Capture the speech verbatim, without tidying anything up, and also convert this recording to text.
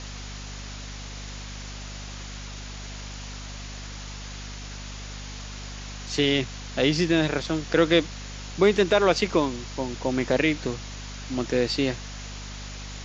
Sí, ahí sí tienes razón. Creo que voy a intentarlo así con, con, con mi carrito, como te decía.